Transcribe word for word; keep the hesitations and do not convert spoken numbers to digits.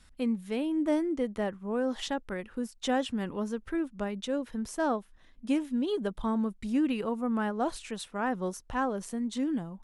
In vain then did that royal shepherd, whose judgment was approved by Jove himself, give me the palm of beauty over my lustrous rivals Pallas and Juno.